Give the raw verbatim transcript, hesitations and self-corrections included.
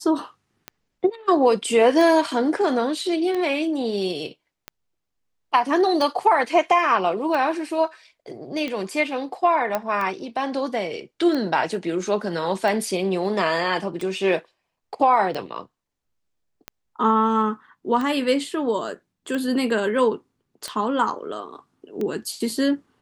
做。那我觉得很可能是因为你把它弄得块儿太大了。如果要是说呃那种切成块儿的话，一般都得炖吧。就比如说，可能番茄牛腩啊，它不就是块儿的吗？啊，我还以为是我就是那个肉炒老了。我其实